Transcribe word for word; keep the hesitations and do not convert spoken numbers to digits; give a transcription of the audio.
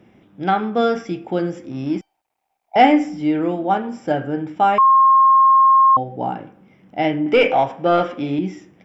Number sequence is S zero one seven five four Y and date of birth is